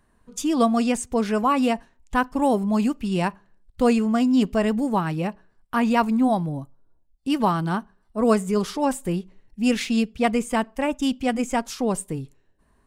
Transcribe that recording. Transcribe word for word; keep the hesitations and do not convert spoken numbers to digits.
тіло моє споживає та кров мою п'є, той в мені перебуває, а я в ньому. Івана, розділ шостий, вірші п'ятдесят три - п'ятдесят шість.